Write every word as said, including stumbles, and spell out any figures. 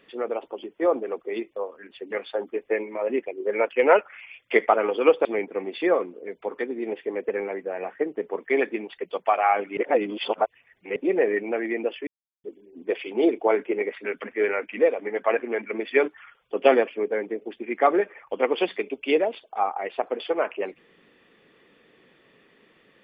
es una transposición de lo que hizo el señor Sánchez en Madrid a nivel nacional, que para nosotros es una intromisión. ¿Por qué te tienes que meter en la vida de la gente? ¿Por qué le tienes que topar a alguien? Le tiene de una vivienda suya definir cuál tiene que ser el precio del alquiler. A mí me parece una intromisión total y absolutamente injustificable. Otra cosa es que tú quieras a, a esa persona que